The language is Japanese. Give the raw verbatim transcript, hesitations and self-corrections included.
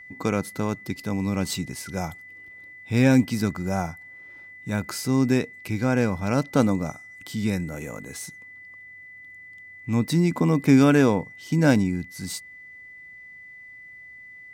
から伝わってきたものらしいですが、平安貴族が薬草で汚れを払ったのが起源のようです。後にこの汚れを雛に移し